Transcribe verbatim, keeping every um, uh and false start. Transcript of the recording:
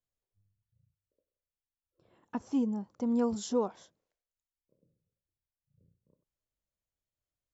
афина ты мне лжешь